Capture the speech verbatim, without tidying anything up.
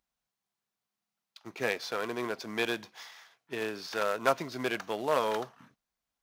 Okay, so anything that's emitted is, uh, nothing's emitted below